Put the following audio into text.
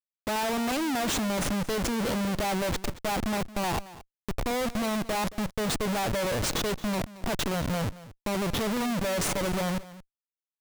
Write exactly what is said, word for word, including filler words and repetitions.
While the main motionless and busy and endeavored to drop my thought, the cold hand grasping fiercely about it, shaking it petulantly, while the dribbling voice said again,